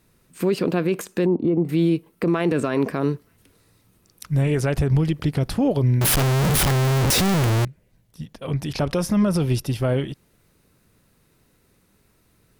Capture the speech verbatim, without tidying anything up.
wo ich unterwegs bin, irgendwie Gemeinde sein kann. Na, ihr seid halt Multiplikatoren von, von Team. Und ich glaube, das ist nochmal so wichtig, weil